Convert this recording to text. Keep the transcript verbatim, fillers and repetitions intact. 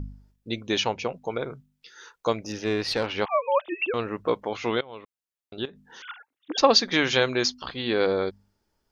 Ligue des Champions quand même. Comme disait Sergio, on ne joue pas pour jouer, on joue pour gagner. C'est ça aussi que j'aime l'esprit euh,